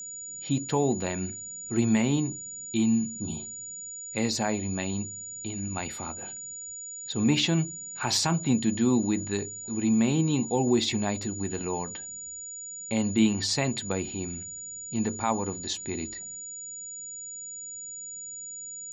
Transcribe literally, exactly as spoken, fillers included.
He told them, "Remain in me, as I remain in my Father." So mission has something to do with the remaining always united with the Lord and being sent by Him in the power of the Spirit.